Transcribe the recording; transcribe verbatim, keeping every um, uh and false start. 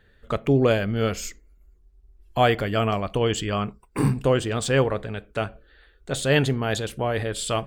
jotka tulee myös aikajanalla toisiaan, toisiaan seuraten, että tässä ensimmäisessä vaiheessa